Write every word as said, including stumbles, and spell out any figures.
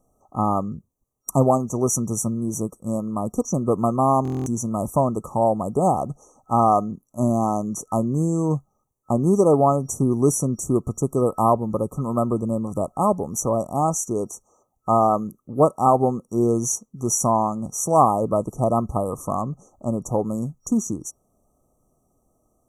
um, I wanted to listen to some music in my kitchen, but my mom was using my phone to call my dad. Um, and I knew, I knew that I wanted to listen to a particular album, but I couldn't remember the name of that album. So I asked it, um, what album is the song Sly by the Cat Empire from? And it told me Two Shoes.